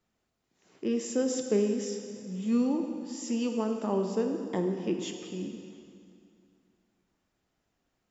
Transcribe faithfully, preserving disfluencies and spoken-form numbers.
Acer space U C one thousand and H P.